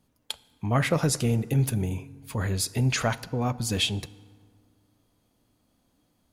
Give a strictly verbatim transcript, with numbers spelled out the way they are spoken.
Marshall has gained infamy for his intractable opposition to